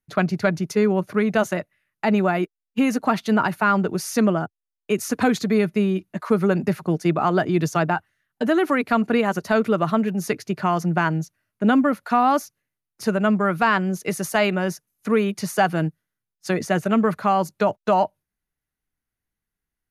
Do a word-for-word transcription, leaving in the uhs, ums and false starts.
twenty twenty-two or three, does it? Anyway, here's a question that I found that was similar. It's supposed to be of the equivalent difficulty, but I'll let you decide that. A delivery company has a total of one hundred sixty cars and vans. The number of cars to the number of vans is the same as three to seven. So it says the number of cars dot dot